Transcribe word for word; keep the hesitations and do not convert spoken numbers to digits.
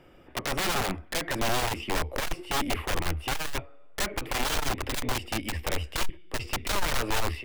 показала нам, как изменились его кости и форма тела, как под влиянием потребностей и страстей постепенно развился